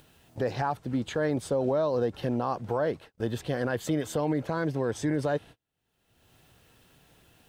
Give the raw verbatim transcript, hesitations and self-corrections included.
they have to be trained so well they cannot break. They just can't. And I've seen it so many times where as soon as I